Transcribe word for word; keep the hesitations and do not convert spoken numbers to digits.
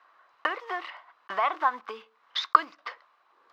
Urður verðandi skuld.